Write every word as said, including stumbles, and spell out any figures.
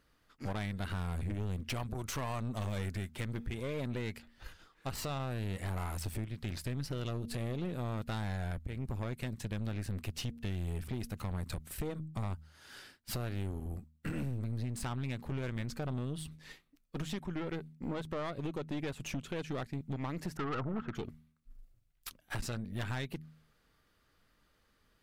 hvor der er en, der har hyret en Jumbotron og et, et kæmpe P A-anlæg. Og så øh, er der selvfølgelig delt stemmesedler ud til alle, og der er penge på højkant til dem, der ligesom kan tippe det flest, der kommer i top fem, og så er det jo man kan sige, en samling af kulørte mennesker, der mødes. Og du siger kulørte, må jeg spørge, jeg ved godt, det ikke er så tyve treogtyve-agtigt, hvor mange til stede er homoseksuelle? Altså, jeg har ikke